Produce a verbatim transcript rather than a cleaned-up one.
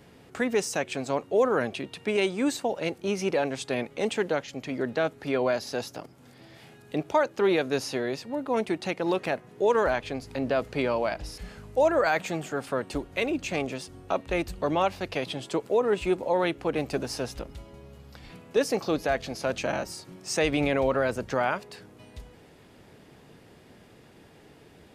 previous sections on order entry to be a useful and easy to understand introduction to your Dove P O S system. In part three of this series, we're going to take a look at order actions in Dove P O S. Order actions refer to any changes, updates, or modifications to orders you've already put into the system. This includes actions such as saving an order as a draft,